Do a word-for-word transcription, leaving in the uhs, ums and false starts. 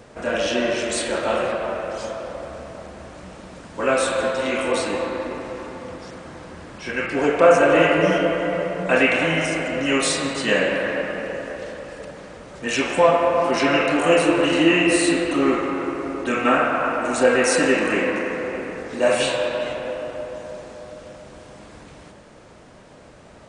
d'Alger jusqu'à Paris. Voilà ce que dit Rosé. Je ne pourrais pas aller ni à l'église ni au cimetière, mais je crois que je ne pourrais oublier ce que demain vous allez célébrer, la vie.